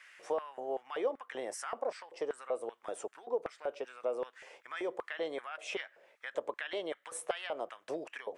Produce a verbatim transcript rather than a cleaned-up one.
В, в моем поколении сам прошел через развод, моя супруга прошла через развод, и мое поколение вообще, это поколение постоянно там двух-трех